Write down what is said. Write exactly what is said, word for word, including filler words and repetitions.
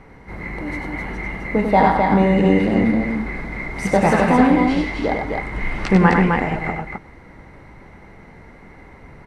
without me even specifying. Yeah, yeah. We might, we might have